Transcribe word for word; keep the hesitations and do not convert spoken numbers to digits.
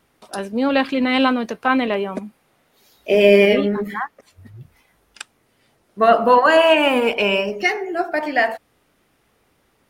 אז מי הולך לנהל לנו את הפאנל היום? בואו, כן, לא אכפת לי להתחיל.